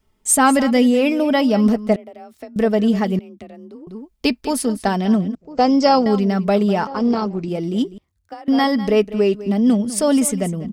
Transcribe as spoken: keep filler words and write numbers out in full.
ಸಾವಿರದ ಏಳುನೂರ ಎಂಬತ್ತೆರಡರ ಫೆಬ್ರವರಿ ಹದಿನೆಂಟರಂದು ಟಿಪ್ಪು ಸುಲ್ತಾನನು ತಂಜಾವೂರಿನ ಬಳಿಯ ಅನ್ನಾಗುಡಿಯಲ್ಲಿ ಕರ್ನಲ್ ಬ್ರೇತ್‌ವೇಯ್ಟ್‌ನನ್ನು ಸೋಲಿಸಿದನು.